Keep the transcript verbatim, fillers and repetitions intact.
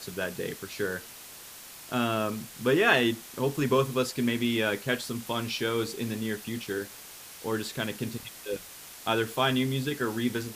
of that day for sure. Um, but yeah, hopefully both of us can maybe uh, catch some fun shows in the near future, or just kind of continue to either find new music or revisit